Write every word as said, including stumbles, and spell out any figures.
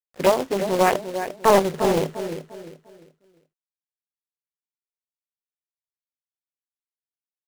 pero sin jugar a las escondidas.